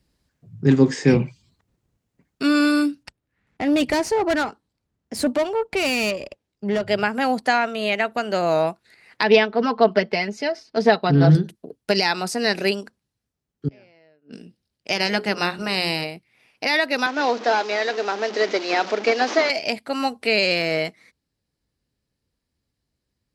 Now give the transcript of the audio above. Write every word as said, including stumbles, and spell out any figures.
del boxeo? Mm, en mi caso, bueno, supongo que lo que más me gustaba a mí era cuando habían como competencias, o sea, cuando est- Ujú, peleábamos en el ring. ya. eh, Era lo que más me, era lo que más me gustaba a mí, era lo que más me entretenía, porque no sé, es como que